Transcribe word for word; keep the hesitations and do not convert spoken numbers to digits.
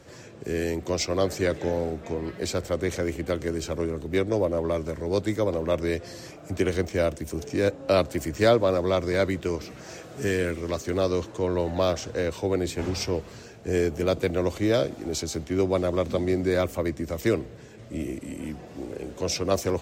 eh, en consonancia con, con esa estrategia digital que desarrolla el Gobierno. Van a hablar de robótica, van a hablar de inteligencia artificial, artificial van a hablar de hábitos eh, relacionados con los más eh, jóvenes y el uso eh, de la tecnología, y en ese sentido van a hablar también de alfabetización. Y, y en consonancia